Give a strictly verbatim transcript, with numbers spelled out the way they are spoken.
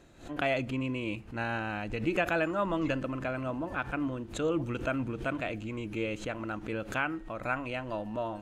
kayak gini nih. Nah, jadi kalian ngomong dan teman kalian ngomong akan muncul bulutan-bulutan kayak gini guys, yang menampilkan orang yang ngomong.